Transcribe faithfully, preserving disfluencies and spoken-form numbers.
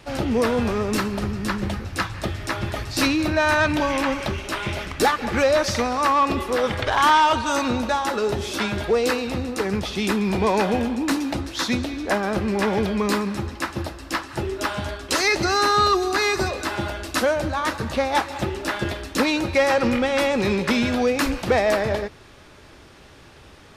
Woman, sea lion woman, black dress on for a thousand dollars. She wailed and she moaned. Sea lion woman, wiggle, wiggle, her like a cat. Wink at a man and he winked back.